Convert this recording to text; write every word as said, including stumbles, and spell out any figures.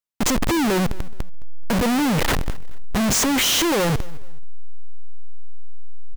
It's a feeling, a belief. I'm so sure.